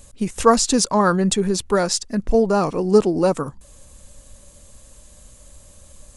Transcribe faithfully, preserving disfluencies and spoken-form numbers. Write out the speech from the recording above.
He thrust his arm into his breast and pulled out a little lever.